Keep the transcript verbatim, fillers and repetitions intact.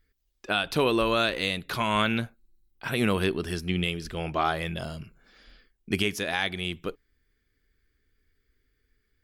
uh, Toa Loa and Khan. I don't even know what his new name is going by in um, the Gates of Agony, but